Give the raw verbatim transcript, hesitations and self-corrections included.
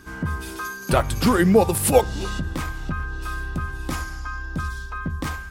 Doctor Dre, motherfucker.